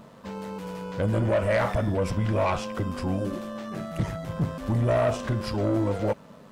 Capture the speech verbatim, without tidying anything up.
And then what happened was we lost control. We lost control of what